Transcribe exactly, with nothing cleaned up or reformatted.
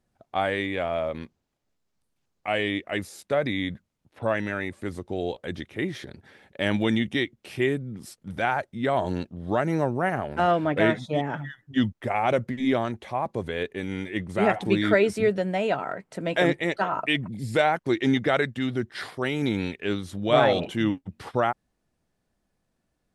I um, I I studied primary physical education, and when you get kids that young running around, Oh my uh, gosh, you, yeah. you gotta be on top of it and You have to be exactly crazier than they are to make them and, and stop. exactly, and you got to do the training as well Right. to practice